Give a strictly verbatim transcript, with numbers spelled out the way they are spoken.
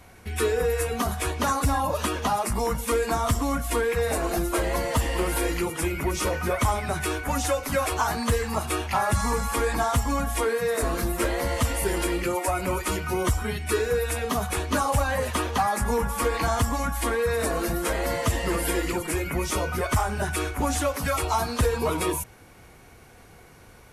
Now, now, a good friend, a good friend. Don't say you clean, push up your hand, push up your hand, them. A good friend, a good friend. Say we don't want no hypocrite, them. Now, I, a good friend, a good friend. Don't say you clean, push up your hand, push up your hand, them.